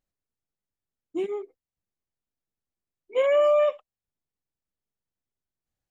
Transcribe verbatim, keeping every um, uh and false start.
えー、え